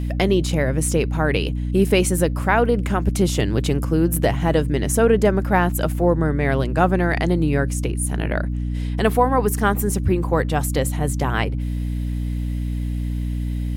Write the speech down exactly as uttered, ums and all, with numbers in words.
any chair of a state party. He faces a crowded competition, which includes the head of Minnesota Democrats, a former Maryland governor, and a New York state senator. And a former Wisconsin Supreme Court justice has died.